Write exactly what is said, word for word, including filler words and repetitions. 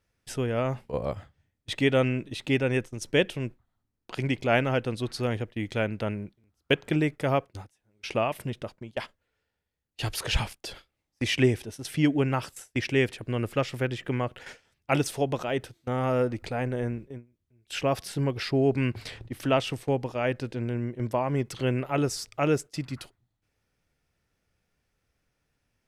Ich so, ja. Boah. Ich gehe dann, ich gehe dann jetzt ins Bett und bringe die Kleine halt dann sozusagen, ich habe die Kleine dann ins Bett gelegt gehabt, dann hat sie dann geschlafen. Ich dachte mir, ja, ich habe es geschafft. Sie schläft. Es ist vier Uhr nachts, sie schläft. Ich habe noch eine Flasche fertig gemacht, alles vorbereitet, na, die Kleine in, in, ins Schlafzimmer geschoben, die Flasche vorbereitet, in dem, im Warmi drin, alles, alles zieht die